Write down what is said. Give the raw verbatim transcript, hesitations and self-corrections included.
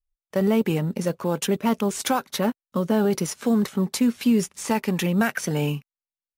The labium is a quadrupedal structure, although it is formed from two fused secondary maxillae.